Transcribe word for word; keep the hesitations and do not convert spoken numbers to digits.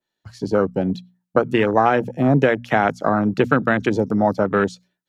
is opened, but the alive and dead cats are in different branches of the multiverse